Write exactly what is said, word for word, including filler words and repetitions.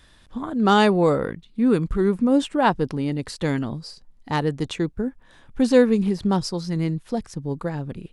"'Pon my word, you improve most rapidly in externals," added the trooper, preserving his muscles in inflexible gravity.